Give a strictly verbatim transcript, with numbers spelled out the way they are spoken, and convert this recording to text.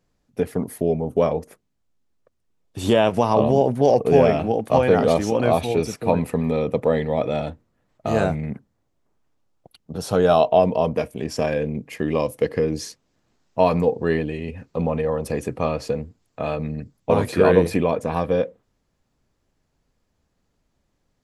different form of wealth. Yeah, wow, Um, what what a point. yeah, What a I point think actually. that's What an that's informative just come point. from the the brain right there. Yeah. Um, but so yeah, I'm I'm definitely saying true love because I'm not really a money orientated person. Um, I'd I obviously I'd agree. obviously like to have it.